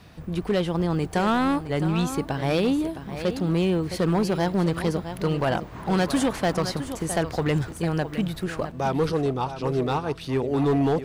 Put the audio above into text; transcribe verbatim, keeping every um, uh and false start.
Du coup, la journée on éteint, la nuit c'est pareil. En fait, on met seulement aux horaires où on est présent. Donc voilà, on a toujours fait attention, c'est ça le problème. Et on n'a plus du tout le choix. Bah moi j'en ai marre, j'en ai marre. Et puis on augmente